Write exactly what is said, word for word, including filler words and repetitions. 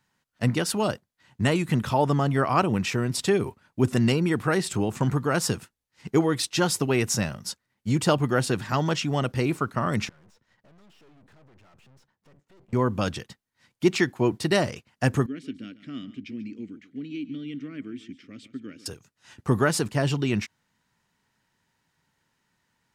And guess what? Now you can call them on your auto insurance too with the Name Your Price tool from Progressive. It works just the way it sounds. You tell Progressive how much you want to pay for car insurance, and they'll show you coverage options that fit your budget. Get your quote today at Progressive dot com to join the over twenty-eight million drivers who trust Progressive. Progressive Casualty Insurance.